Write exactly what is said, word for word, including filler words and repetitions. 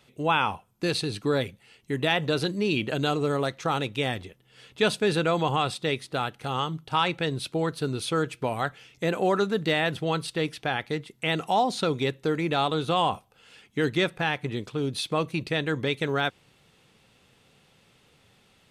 Wow, this is great. Your dad doesn't need another electronic gadget. Just visit Omaha Steaks dot com, type in sports in the search bar, and order the Dad's One Steaks package and also get thirty dollars off. Your gift package includes smoky tender bacon wrap.